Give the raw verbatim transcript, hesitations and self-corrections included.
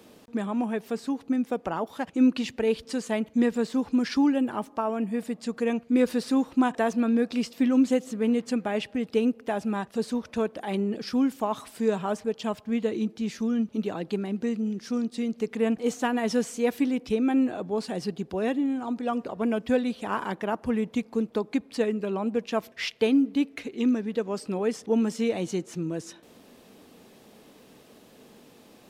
Wir haben halt versucht, mit dem Verbraucher im Gespräch zu sein. Wir versuchen, Schulen auf Bauernhöfe zu kriegen. Wir versuchen, dass man möglichst viel umsetzt. Wenn ich zum Beispiel denke, dass man versucht hat, ein Schulfach für Hauswirtschaft wieder in die Schulen, in die allgemeinbildenden Schulen zu integrieren. Es sind also sehr viele Themen, was also die Bäuerinnen anbelangt, aber natürlich auch Agrarpolitik. Und da gibt es ja in der Landwirtschaft ständig immer wieder was Neues, wo man sich einsetzen muss.